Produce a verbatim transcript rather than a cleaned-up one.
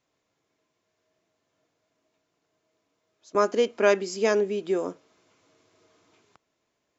смотреть про обезьян видео